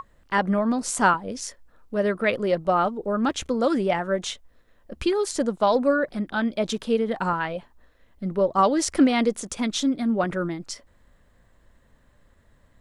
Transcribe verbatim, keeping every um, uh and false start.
Abnormal size, whether greatly above or much below the average, appeals to the vulgar and uneducated eye, and will always command its attention and wonderment.